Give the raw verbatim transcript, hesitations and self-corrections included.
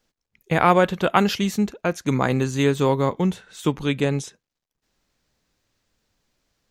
Er arbeitete anschließend als Gemeindeseelsorger und Subregens.